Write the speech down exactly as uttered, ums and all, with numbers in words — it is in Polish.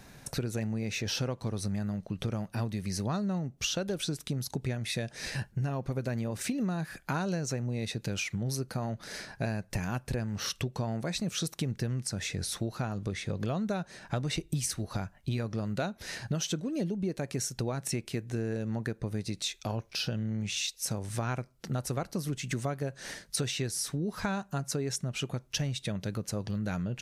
który zajmuje się szeroko rozumianą kulturą audiowizualną. Przede wszystkim skupiam się na opowiadaniu o filmach, ale zajmuję się też muzyką, teatrem, sztuką, właśnie wszystkim tym, co się słucha albo się ogląda, albo się i słucha i ogląda. No szczególnie lubię takie sytuacje, kiedy mogę powiedzieć o czymś, co warto, na co warto zwrócić uwagę, co się słucha, a co jest na przykład częścią tego, co oglądamy.